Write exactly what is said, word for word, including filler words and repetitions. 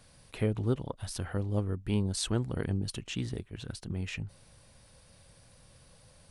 cared little as to her lover being a swindler in Mister Cheesacre's estimation.